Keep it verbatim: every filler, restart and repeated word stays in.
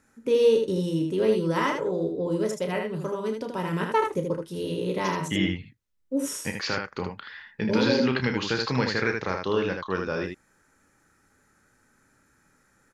eh, te iba a ayudar o, o iba a esperar el mejor momento para matarte, porque era así. Y Uf, exacto. Entonces lo que me gusta es como ese retrato de la crueldad